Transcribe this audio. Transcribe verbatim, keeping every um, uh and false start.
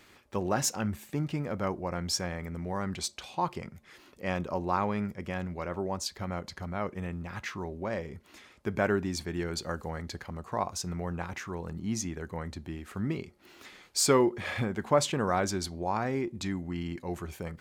the less I'm thinking about what I'm saying and the more I'm just talking and allowing, again, whatever wants to come out to come out in a natural way, the better these videos are going to come across and the more natural and easy they're going to be for me. So the question arises, why do we overthink